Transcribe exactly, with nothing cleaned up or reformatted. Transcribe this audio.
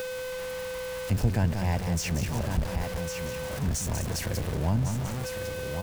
and click on Add Instrument Clip. I'm going to slide this right over to one.